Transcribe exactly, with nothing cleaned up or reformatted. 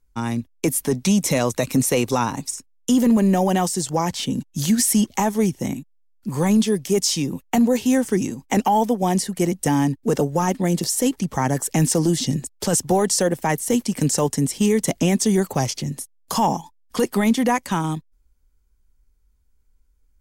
It's the details that can save lives. Even when no one else is watching, you see everything. Grainger gets you, and we're here for you and all the ones who get it done with a wide range of safety products and solutions, plus board-certified safety consultants here to answer your questions. Call, click Grainger dot com.